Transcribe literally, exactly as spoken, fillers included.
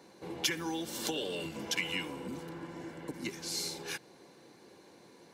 General Thorn to you? Yes.